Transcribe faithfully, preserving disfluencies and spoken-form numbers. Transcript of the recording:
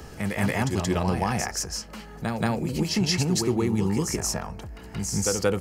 and, and amplitude on the y-axis. Now, now we can, we can change, change the way we look at sound. Instead of